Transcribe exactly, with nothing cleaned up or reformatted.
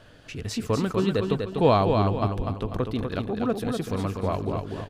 Si forma il cosiddetto coagulo, appunto, proteine della coagulazione si forma il coagulo.